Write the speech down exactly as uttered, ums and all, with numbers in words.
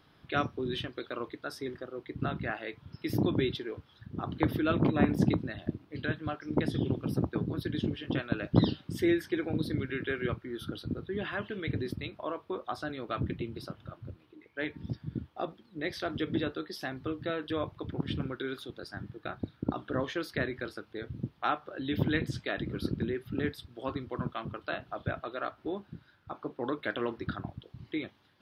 क्या पोजीशन पे कर रहे हो, कितना सेल कर रहे हो, कितना क्या है, किसको बेच रहे हो, आपके फिलहाल क्लाइंट्स कितने हैं, इंटरनेट मार्केटिंग कैसे ग्रो कर सकते हो, कौन से डिस्ट्रीब्यूशन चैनल है, सेल्स के लिए कौन कौन से मीडिएटर आप यूज़ कर सकते हो। तो you have to make this thing, और आपको आसानी होगा आपके टीम के साथ काम करने के लिए, राइट। अब नेक्स्ट आप जब भी जाते हो कि सैम्पल का जो आपका प्रोफेशनल मटेरियल्स होता है सैम्पल का, आप ब्राउशर्स कैरी कर सकते हो, आप लिफलेट्स कैरी कर सकते हो। लिफलेट्स बहुत इंपॉर्टेंट काम करता है अब अगर आपको आपका प्रोडक्ट कैटलॉग दिखाना हो तो, ठीक है।